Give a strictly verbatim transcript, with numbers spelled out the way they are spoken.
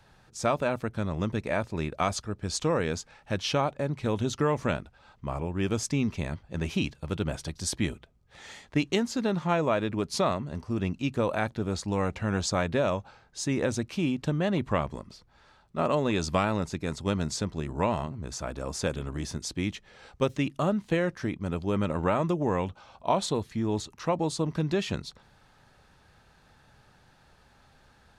South African Olympic athlete Oscar Pistorius had shot and killed his girlfriend, model Riva Steenkamp, in the heat of a domestic dispute. The incident highlighted what some, including eco-activist Laura Turner Seidel, see as a key to many problems. Not only is violence against women simply wrong, Miz Seidel said in a recent speech, but the unfair treatment of women around the world also fuels troublesome conditions.